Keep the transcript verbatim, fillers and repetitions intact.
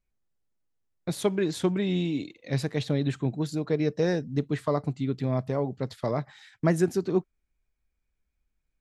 Sobre, sobre essa questão aí dos concursos, eu queria até depois falar contigo, eu tenho até algo para te falar, mas antes eu, eu